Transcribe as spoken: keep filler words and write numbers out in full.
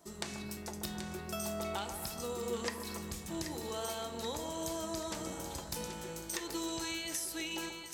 A flor, o amor, tudo isso em